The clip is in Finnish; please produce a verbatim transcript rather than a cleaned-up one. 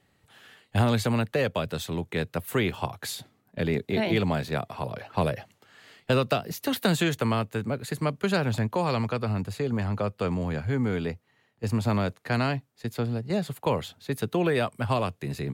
Ja hän oli semmoinen teepaita, jossa luki, että free hugs, eli Hei. ilmaisia haloja, haleja. Ja tota, sitten jostain syystä mä ajattelin, että mä, siis mä pysähdyn sen kohdalla, mä katson häntä silmiä, hän katsoi muuhun ja hymyili. Ja sitten mä sanoin, että can I? Sitten se oli silleen, että yes of course. Sitten se tuli ja me halattiin siinä